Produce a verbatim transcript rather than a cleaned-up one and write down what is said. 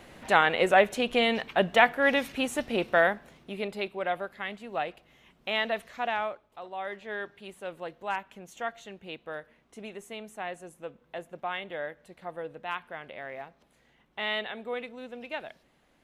Done is I've taken a decorative piece of paper, you can take whatever kind you like, and I've cut out a larger piece of like black construction paper to be the same size as the, as the binder to cover the background area. And I'm going to glue them together.